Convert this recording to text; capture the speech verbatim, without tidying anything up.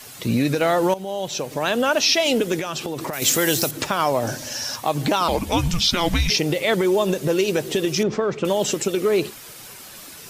To you that are at Rome also, for I am not ashamed of the gospel of Christ, for it is the power of God unto salvation to every one that believeth, to the Jew first, and also to the Greek.